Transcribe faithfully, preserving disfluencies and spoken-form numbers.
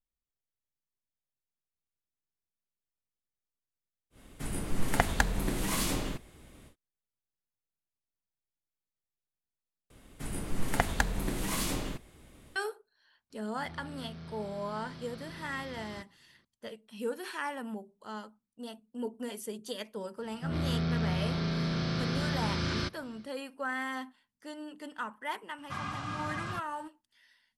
Trời ơi, âm nhạc của Hiếu thứ hai là tại- Hiếu thứ hai là một ờ, nhạc một nghệ sĩ trẻ tuổi của làng âm nhạc mà bạn. Hình như là ảnh từng thi qua King King of Rap năm hai không hai không đúng không?